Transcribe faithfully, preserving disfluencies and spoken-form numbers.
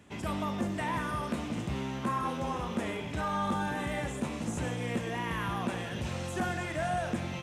Jump up and down, I wanna make noise, sing it loud and turn it up.